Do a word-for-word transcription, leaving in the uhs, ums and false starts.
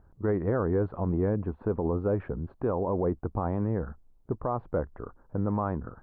Great areas on the edge of civilization still await the pioneer, the prospector, and the miner.